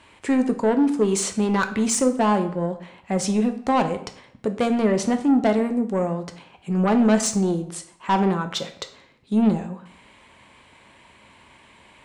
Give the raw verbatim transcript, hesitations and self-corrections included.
True, the golden fleece may not be so valuable as you have thought it, but then there is nothing better in the world, and one must needs have an object, you know.